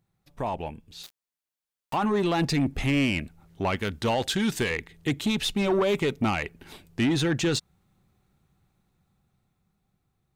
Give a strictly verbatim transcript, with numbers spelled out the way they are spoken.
problems. Unrelenting pain, like a dull toothache. It keeps me awake at night. These are just